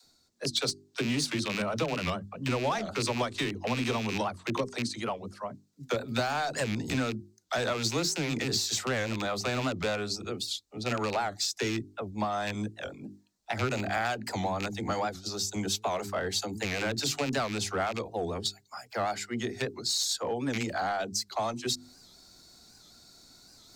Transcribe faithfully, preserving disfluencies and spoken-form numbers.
It's just the newsfeed's on there. I don't want to know. You know why? Yeah. Because I'm like you. I want to get on with life. We've got things to get on with, right? But that, and, you know, I, I was listening, it's just randomly. I was laying on my bed. I was, I was, I was in a relaxed state of mind, and I heard an ad come on. I think my wife was listening to Spotify or something, and I just went down this rabbit hole. I was like, my gosh, we get hit with so many ads, conscious